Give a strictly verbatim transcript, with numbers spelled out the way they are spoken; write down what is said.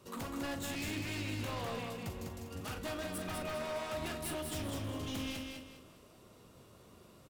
نجیبای مردم برای تو جون